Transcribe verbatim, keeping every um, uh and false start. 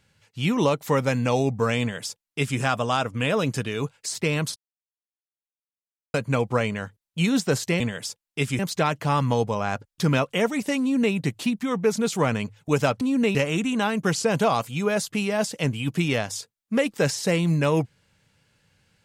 You look for the no-brainers. If you have a lot of mailing to do, Stamps. But no-brainer. Use the Stainers. If you Stamps dot com mobile app to mail everything you need to keep your business running with up to you need to eighty-nine percent off U S P S and U P S. Make the same no